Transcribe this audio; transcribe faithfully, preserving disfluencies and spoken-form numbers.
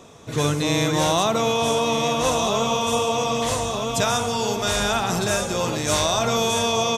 كوني مارو تموم أهل دنیا رو